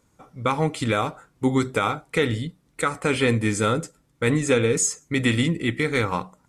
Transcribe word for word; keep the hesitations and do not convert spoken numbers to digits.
Barranquilla, Bogota, Cali, Carthagène des Indes, Manizales, Medellín et Pereira.